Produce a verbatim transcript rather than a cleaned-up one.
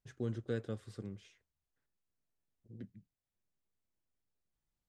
Boncukla etrafı sarılmış. Bir-